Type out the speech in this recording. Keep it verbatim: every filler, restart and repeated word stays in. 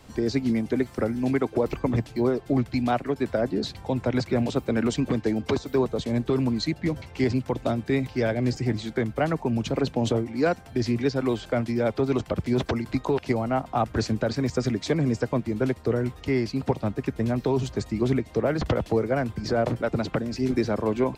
de seguimiento electoral número cuatro con el objetivo de ultimar los detalles, contarles que vamos a tener los cincuenta y uno puestos de votación en todo el municipio, que es importante que hagan este ejercicio temprano con mucha responsabilidad, decirles a los candidatos de los partidos políticos que van a, a presentarse en estas elecciones, en esta contienda electoral, que es importante que tengan todos sus testigos electorales para poder garantizar la transparencia y el desarrollo